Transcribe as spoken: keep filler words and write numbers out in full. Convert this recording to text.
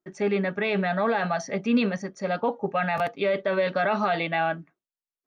et selline preemia on olemas, et inimesed selle kokku panevad ja et ta veel ka rahaline on.